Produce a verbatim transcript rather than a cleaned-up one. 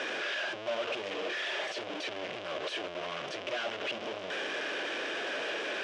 market to, to you know, to, um, to gather people